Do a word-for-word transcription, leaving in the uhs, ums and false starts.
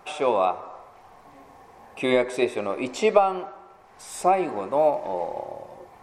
章は旧約聖書の一番最後の